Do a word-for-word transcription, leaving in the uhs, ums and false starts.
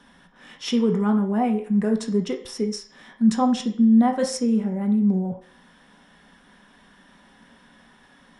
She would run away and go to the gypsies, and Tom should never see her any more.